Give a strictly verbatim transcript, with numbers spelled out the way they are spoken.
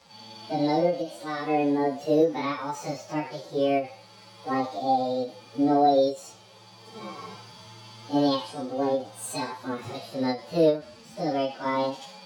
the motor gets louder in mode two, but I also start to hear like a noise uh, in the actual blade itself when I switch to mode two. Still very quiet.